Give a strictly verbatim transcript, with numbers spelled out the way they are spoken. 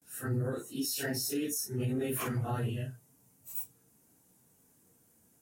from northeastern states, mainly from Bahia.